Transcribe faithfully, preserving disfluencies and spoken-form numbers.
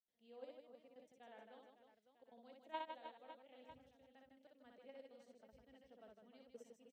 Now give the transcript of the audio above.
Y hoy recoge este galardón como muestra de la labor que realizan los ayuntamientos en materia de conservación de nuestro patrimonio